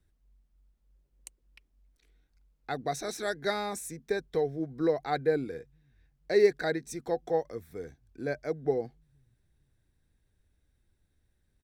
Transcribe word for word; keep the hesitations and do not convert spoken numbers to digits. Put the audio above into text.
Agbasasra gã si te tɔʋu blɔ aɖe le eye kaɖiti kɔkɔ eve le egbɔ.